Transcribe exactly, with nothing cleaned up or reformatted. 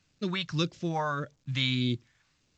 the week, look for the